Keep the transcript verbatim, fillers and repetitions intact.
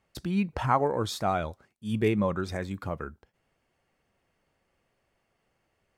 Speed, power, or style, eBay Motors has you covered.